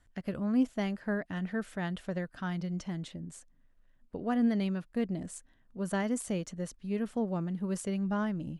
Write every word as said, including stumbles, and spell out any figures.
I could only thank her and her friend for their kind intentions. But what in the name of goodness was I to say to this beautiful woman who was sitting by me?